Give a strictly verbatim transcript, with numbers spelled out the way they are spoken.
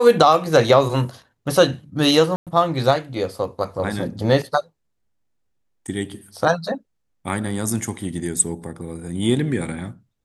böyle daha güzel yazın. Mesela yazın falan güzel gidiyor soğuk baklava Aynen, sanki. Ne sen, direkt sence? aynen yazın çok iyi gidiyor soğuk baklava. Yiyelim bir ara ya.